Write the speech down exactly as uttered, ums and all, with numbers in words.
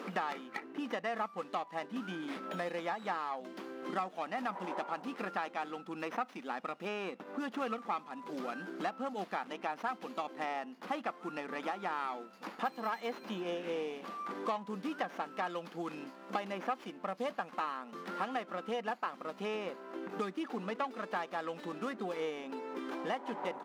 ใดที่จะได้รับผลตอบแทนที่ดีในระยะยาวเราขอแนะนำผลิตภัณฑ์ที่กระจายการลงทุนในทรัพย์สินหลายประเภทเพื่อช่วยลดความผันผวนและเพิ่มโอกาสในการสร้างผลตอบแทนให้กับคุณในระยะยาวพัทระ เอส จี เอ เอ กองทุนที่จัดสรรการลงทุนไปในทรัพย์สินประเภทต่างๆทั้งในประเทศและต่างประเทศโดยที่คุณไม่ต้องกระจายการลงทุนด้วยตัวเองและจุดเด่น